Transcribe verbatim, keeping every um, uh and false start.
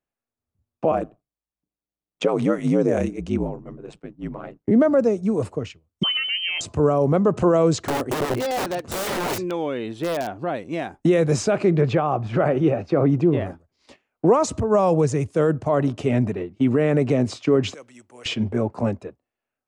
But Joe, you're you're the you won't remember this, but you might remember that you, of course, you will. Perot, remember Perot's car? Yeah, that sucking noise. Yeah, right. Yeah, yeah, the sucking the jobs. Right. Yeah, Joe, you do yeah. remember. Ross Perot was a third-party candidate. He ran against George W. Bush and Bill Clinton.